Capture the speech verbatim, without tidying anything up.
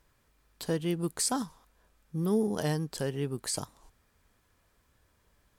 Tørr i buksa. Nå en tørr i buksa.